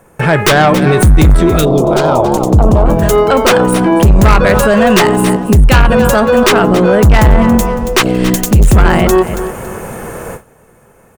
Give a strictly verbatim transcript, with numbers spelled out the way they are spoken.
I bow and it's deep to a luau. Oh bless, King Robert's in a mess. He's got himself in trouble again. You slide.